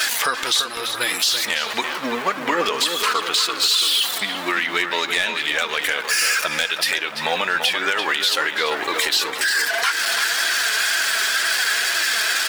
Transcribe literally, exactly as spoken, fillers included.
purpose in those things. Yeah. What, what were those purposes? Were you able, again, did you have like a, a meditative moment or two there where you started to go, okay, so